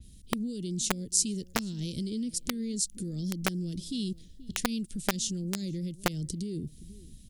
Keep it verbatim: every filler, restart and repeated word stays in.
He would, in short, see that I, an inexperienced girl, had done what he, a trained professional writer, had failed to do.